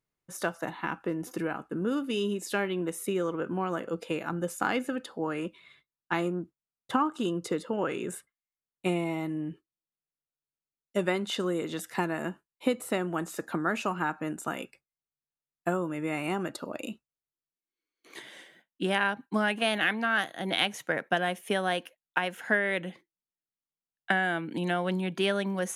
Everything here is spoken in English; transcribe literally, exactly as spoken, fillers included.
stuff that happens throughout the movie, he's starting to see a little bit more like, okay, I'm the size of a toy. I'm talking to toys. And eventually it just kind of hits him once the commercial happens, like, oh, maybe I am a toy. Yeah. Well, again, I'm not an expert, but I feel like I've heard, um, you know, when you're dealing with